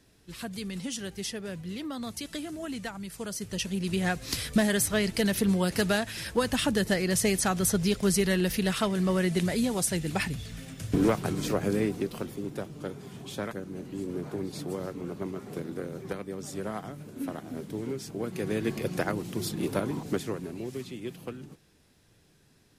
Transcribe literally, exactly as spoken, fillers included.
الحد من هجرة الشباب لمناطقهم ولدعم فرص التشغيل بها. ماهر صغير كان في المواكبة وتحدث إلى سيد سعد الصديق وزير الفلاحة والموارد المائية والصيد البحري. الواقع المشروع هذا يدخل في نطاق الشراكة ما بين تونس ومنظمة التغذية والزراعة فرع تونس، وكذلك التعاون التونسي الإيطالي. مشروع نموذجي يدخل